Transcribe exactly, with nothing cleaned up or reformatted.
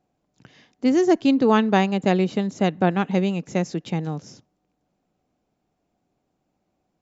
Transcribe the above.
This is akin to one buying a television set but not having access to channels.